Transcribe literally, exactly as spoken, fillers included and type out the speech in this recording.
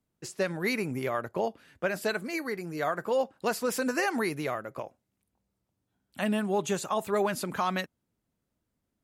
It's them reading the article, but instead of me reading the article, let's listen to them read the article. And then we'll just, I'll throw in some comments